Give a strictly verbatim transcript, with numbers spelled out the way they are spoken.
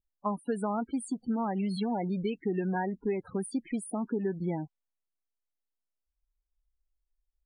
en faisant implicitement allusion à l'idée que le mal peut être aussi puissant que le bien.